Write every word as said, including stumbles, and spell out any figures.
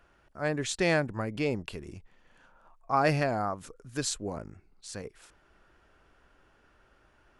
I understand my game, kitty. I have this one safe.